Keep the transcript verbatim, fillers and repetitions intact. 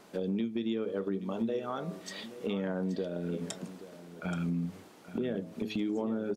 a new video every Monday on, and uh, um, yeah, if you want to